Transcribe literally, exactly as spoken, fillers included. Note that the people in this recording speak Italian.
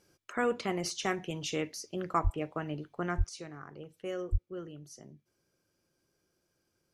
Pro Tennis Championships in coppia con il connazionale Phil Williamson.